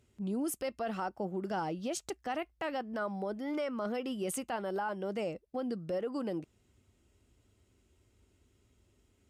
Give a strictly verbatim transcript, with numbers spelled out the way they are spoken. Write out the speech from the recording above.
News paper ಹಾಕೋ ಹುಡ್ಗ ಎಷ್ಟ್ ಕರೆಕ್ಟಾಗಿ ಅದ್ನ ಮೊದಲನೇ ಮಹಡಿ ಎಸಿತಾನಲ್ಲ ಅನ್ನೋದೇ ಒಂದು ಬೆರಗು ನಂಗೆ.